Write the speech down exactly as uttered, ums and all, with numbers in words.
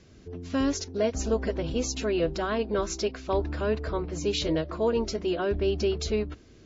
First, let's look at the history of diagnostic fault code composition according to the O B D two